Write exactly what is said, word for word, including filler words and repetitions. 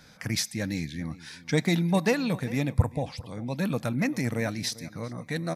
cristianesimo, cioè che il modello che viene proposto è un modello talmente irrealistico, no, che no,